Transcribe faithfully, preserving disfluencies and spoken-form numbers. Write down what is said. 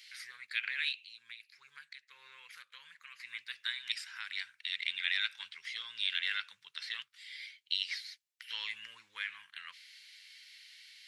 decidido mi carrera y, y me fui más que todo, o sea, todos mis conocimientos están en esas áreas, en el área de la construcción y el área de la computación, y soy muy bueno en lo